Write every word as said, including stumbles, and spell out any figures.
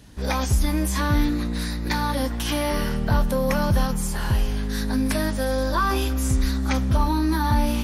Lost in time, not a care about the world outside, under the lights, up all night.